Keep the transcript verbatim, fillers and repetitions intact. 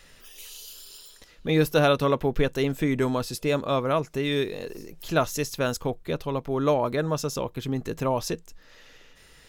Men just det här att hålla på och peta in fyrdomarsystem överallt, det är ju klassiskt svensk hockey, att hålla på och laga en massa saker som inte är trasigt.